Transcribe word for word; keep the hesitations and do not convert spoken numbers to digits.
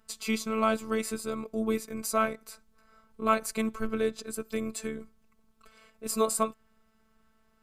Institutionalized racism always in sight. Light skin privilege is a thing too. It's not something